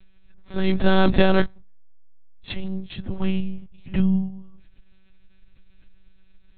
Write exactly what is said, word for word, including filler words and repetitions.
Same time, Tanner. Change the way you do.